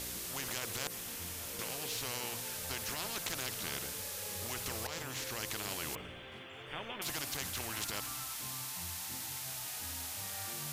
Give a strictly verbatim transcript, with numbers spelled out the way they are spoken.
We've got that. Also, the drama connected with the writer's strike in Hollywood. How long is it going to take till we're just at